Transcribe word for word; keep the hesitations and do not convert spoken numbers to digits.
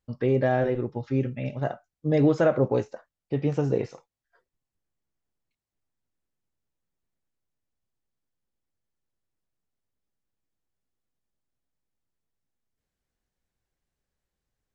frontera, de Grupo Firme. O sea, me gusta la propuesta. ¿Qué piensas de eso?